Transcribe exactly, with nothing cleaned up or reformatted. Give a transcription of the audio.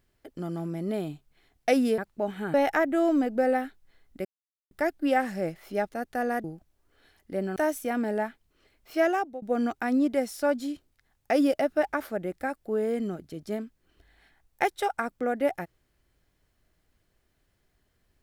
nɔnɔme nɛ eye akpɔ hã. Ƒe aɖewo megbe la, ɖekakpuia he fiatata la ɖo. Le nɔnɔmetata sia me la, fia la bɔbɔnɔ anyi ɖe sɔ dzi eye eƒe afɔ ɖeka koe nɔ dzedzem. Etsɔ akplɔ ɖe asi.